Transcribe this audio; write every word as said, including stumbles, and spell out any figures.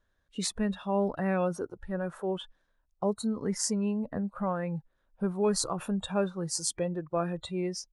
She spent whole hours at the pianoforte, alternately singing and crying, her voice often totally suspended by her tears.